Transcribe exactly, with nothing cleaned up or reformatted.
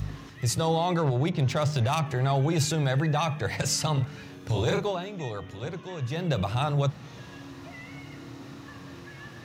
It's no longer, well, we can trust a doctor. No, we assume every doctor has some political angle or political agenda behind what